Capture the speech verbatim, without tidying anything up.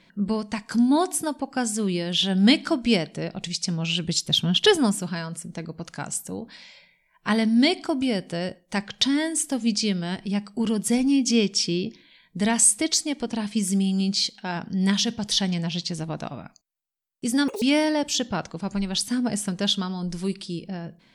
bo tak mocno pokazuje, że my kobiety, oczywiście możesz być też mężczyzną słuchającym tego podcastu, ale my kobiety tak często widzimy, jak urodzenie dzieci drastycznie potrafi zmienić nasze patrzenie na życie zawodowe. I znam wiele przypadków, a ponieważ sama jestem też mamą dwójki